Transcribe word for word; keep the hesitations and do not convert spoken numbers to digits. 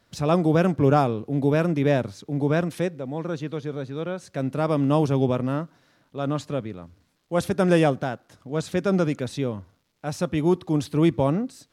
serà un govern plural, un govern divers, un govern fet de molts regidors i regidores que entràvem nous a governar la nostra vila. Ho has fet amb lleialtat, ho has fet amb dedicació, has sapigut construir ponts